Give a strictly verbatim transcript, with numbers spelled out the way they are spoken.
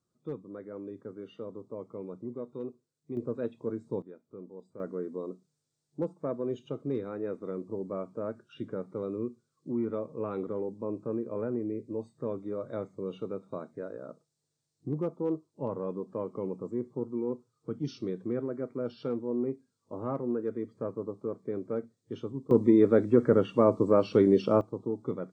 több megemlékezésre adott alkalmat nyugaton, mint az egykori szovjet tömbországaiban. Moszkvában is csak néhány ezren próbálták, sikertelenül, újra lángra lobbantani a lenini nosztalgia elszenesedett fáklyáját. Nyugaton arra adott alkalmat az évforduló, hogy ismét mérleget lehessen vonni, a háromnegyed évszázada történtek és az utóbbi évek gyökeres változásain is átható következmények.